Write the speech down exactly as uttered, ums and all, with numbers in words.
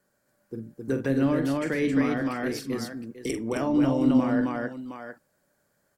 The, the, the Bernard's trademark, trademark is, is a well-known mark, mark